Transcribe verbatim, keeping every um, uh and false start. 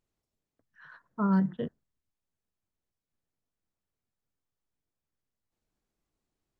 啊，这